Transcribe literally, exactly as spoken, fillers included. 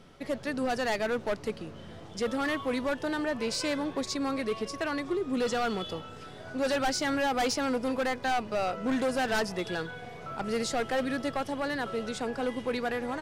ক্ষেত্রে দু হাজার এগারোর পর থেকেই যে ধরনের পরিবর্তন আমরা দেশে এবং পশ্চিমবঙ্গে দেখেছি তার অনেকগুলি ভুলে যাওয়ার মতো। দু হাজার বাইশে আমরা বাইশে আমরা নতুন করে একটা বুলডোজার রাজ দেখলাম। আপনি যদি সরকারের বিরুদ্ধে কথা বলেন, আপনি যদি সংখ্যালঘু পরিবারের হন,